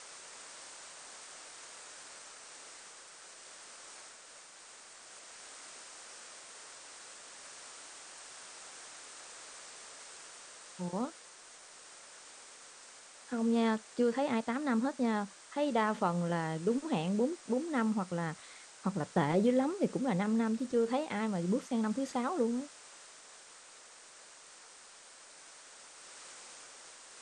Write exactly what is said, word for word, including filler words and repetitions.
Ủa? Không nha, chưa thấy ai tám năm hết nha. Thấy đa phần là đúng hạn bốn bốn năm, hoặc là hoặc là tệ dữ lắm thì cũng là 5 năm, chứ chưa thấy ai mà bước sang năm thứ sáu luôn á.